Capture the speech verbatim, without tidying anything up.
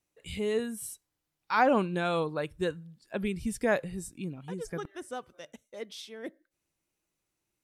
his, I don't know, like the, I mean, he's got his, you know, he's I just got. Looked this up with the Ed Sheeran